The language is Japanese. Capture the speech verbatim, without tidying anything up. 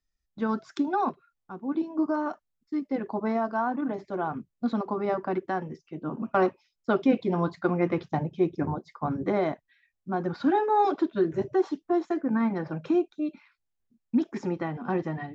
錠付きのあボーリングがついてる小部屋があるレストランのその小部屋を借りたんですけど、だからそうケーキの持ち込みができたんでケーキを持ち込んで、まあでもそれもちょっと絶対失敗したくないんだよ。そのケーキミックスみたいのあるじゃない